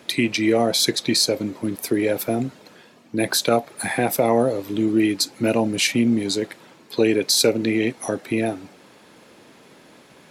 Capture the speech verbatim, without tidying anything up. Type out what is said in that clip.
T G R sixty-seven point three F M. Next up, a half hour of Lou Reed's metal machine music played at seventy-eight R P M.